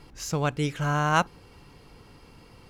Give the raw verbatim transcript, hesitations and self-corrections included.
สวัสดีครับ